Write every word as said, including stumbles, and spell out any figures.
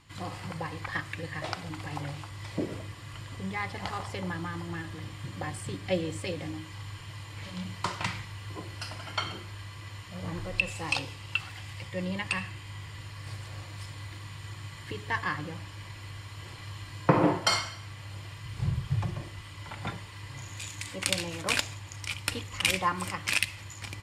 ก็เอาใบผักเลยค่ะลงไปเลยคุณย่าฉันชอบเส้นมาม่ามากๆเลยบาซิเอเซดนะแล้ววันก็จะใส่ตัวนี้นะคะฟิตาอาโยจะเป็นในรสพริกไทยดำค่ะ